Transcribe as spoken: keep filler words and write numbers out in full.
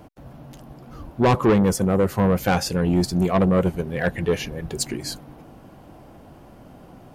Rockring is another form of fastener used in the automotive and air conditioning industries.